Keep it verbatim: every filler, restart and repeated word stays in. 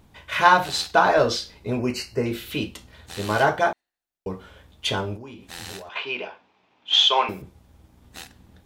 have styles in which they fit. The maraca or changui, guajira, son.